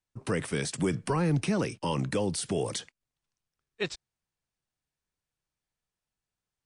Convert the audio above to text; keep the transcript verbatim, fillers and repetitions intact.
Breakfast with Brian Kelly on Gold Sport. It's